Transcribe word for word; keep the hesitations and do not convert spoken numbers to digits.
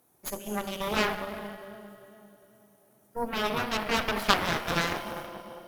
สุขีวันนี้หรือยังรู้ไหมว่ามันกลายเป็นข่าวใหญ่ไปแล้ว